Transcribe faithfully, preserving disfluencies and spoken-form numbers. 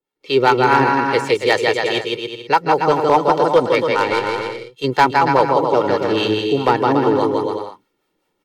ที่ว่างานให้เสพยาเสพติดลักเอาเครื่องของของตนไปขายอิงตามคำบอกของเจ้าหน้าที่กุมารบ้านหลวง